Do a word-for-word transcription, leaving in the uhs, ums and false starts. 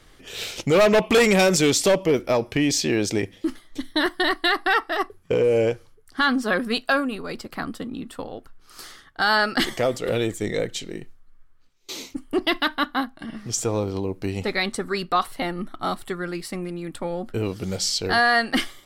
No, I'm not playing Hanzo. Stop it, L P. Seriously. uh, Hanzo, the only way to counter new Torb. Um, counter anything, actually. He still has a little O P. They're going to rebuff him after releasing the new Torb. It will be necessary. Um,